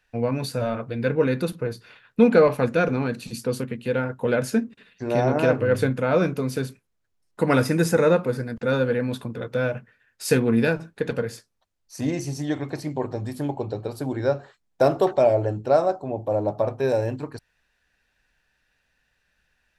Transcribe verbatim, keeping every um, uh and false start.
como vamos a vender boletos, pues nunca va a faltar, ¿no? El chistoso que quiera colarse, que no quiera pagar su Claro. entrada. Entonces, como la hacienda es cerrada, pues en la entrada deberíamos contratar seguridad. ¿Qué te parece? Sí, sí, sí, yo creo que es importantísimo contratar seguridad, tanto para la entrada como para la parte de adentro, que